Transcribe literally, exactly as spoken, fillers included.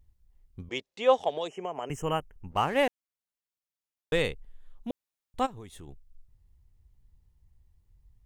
বিত্তীয় সময়সীমা মানি চলাত বাৰে মই হতাশ হৈছোঁ।